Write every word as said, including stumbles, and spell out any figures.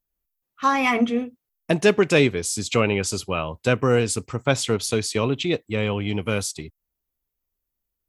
Hi, Andrew. And Deborah Davis is joining us as well. Deborah is a professor of sociology at Yale University.